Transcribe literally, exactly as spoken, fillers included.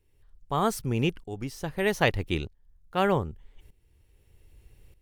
পাঁচ মিনিট অবিশ্বাসেৰে চাই থাকিল কাৰণ